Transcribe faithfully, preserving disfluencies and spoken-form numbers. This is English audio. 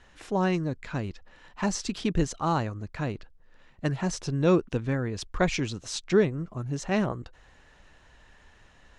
flying a kite has to keep his eye on the kite, and has to note the various pressures of the string on his hand.